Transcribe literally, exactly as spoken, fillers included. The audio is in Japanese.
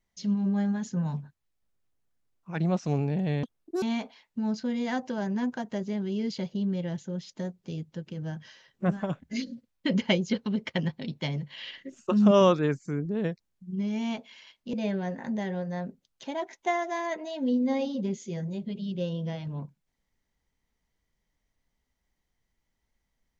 私も思いますもん。ありますもんね。ね、もうそれ、あとはなかったら全部勇者ヒメルはそうしたって言っとけば、まあ、大丈夫かなみたいな。そうですね。ねえ、イレンはなんだろうな、キャラクターがね、みんないいですよね、フリーレン以外も。